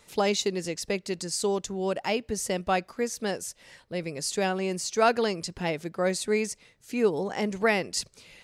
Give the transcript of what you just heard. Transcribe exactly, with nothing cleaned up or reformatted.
Inflation is expected to soar toward eight percent by Christmas, leaving Australians struggling to pay for groceries, fuel and rent.